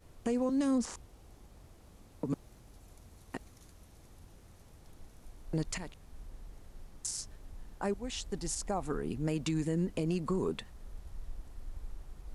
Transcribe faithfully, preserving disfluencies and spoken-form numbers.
They will know and attach. I wish the discovery may do them any good.